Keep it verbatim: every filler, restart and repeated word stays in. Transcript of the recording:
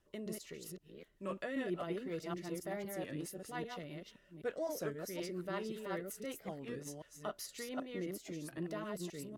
industries, not only by creating transparency in the supply chain, but also creating value for its stakeholders, upstream, midstream, and downstream,